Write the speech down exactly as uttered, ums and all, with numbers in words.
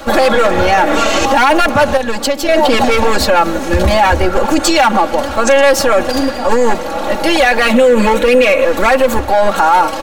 ဖေးလို့မြင်ရဒါနဲ့ပတ်သက်လို့ချက်ချင်းဖြေပေးဖို့ဆိုတာမမြင်ရသေးဘူးအခုကြည့်ရမှာပေါ့ဘာဖြစ်လဲဆိုတော့ဟိုတရားခိုင်နှုတ်ရုပ်သိမ်းတဲ့ right of call ဟာ